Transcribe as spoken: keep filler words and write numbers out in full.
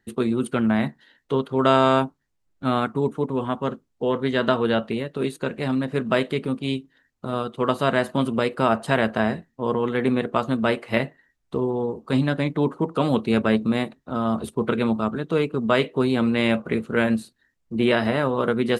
इसको यूज करना है तो थोड़ा अ, टूट फूट वहाँ पर और भी ज़्यादा हो जाती है। तो इस करके हमने फिर बाइक के, क्योंकि अ, थोड़ा सा रेस्पॉन्स बाइक का अच्छा रहता है और ऑलरेडी मेरे पास में बाइक है, तो कहीं ना कहीं टूट फूट कम होती है बाइक में अ, स्कूटर के मुकाबले। तो एक बाइक को ही हमने प्रेफरेंस दिया है। और अभी जैसे